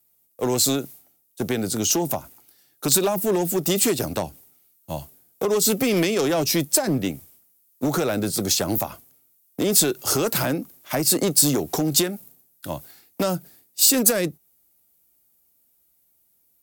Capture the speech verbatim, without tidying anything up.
俄罗斯这边的这个说法。可是拉夫罗夫的确讲到，哦，俄罗斯并没有要去占领乌克兰的这个想法，因此和谈还是一直有空间。哦，那现在